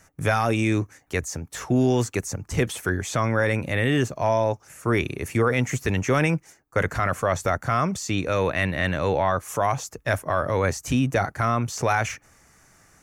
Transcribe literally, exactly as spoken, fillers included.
value, get some tools, get some tips for your songwriting, and it is all free. If you are interested in joining, go to connor frost dot com, C O N N O R Frost, F R O S T dot com slash